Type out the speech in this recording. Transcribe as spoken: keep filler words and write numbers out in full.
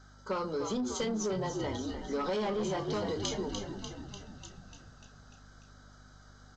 comme Vincenzo Natali, le réalisateur de Q.